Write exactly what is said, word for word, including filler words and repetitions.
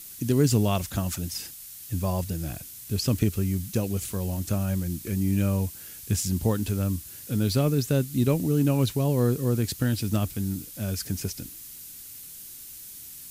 there is a lot of confidence involved in that. There's some people you've dealt with for a long time and, and you know this is important to them. And there's others that you don't really know as well, or, or the experience has not been as consistent.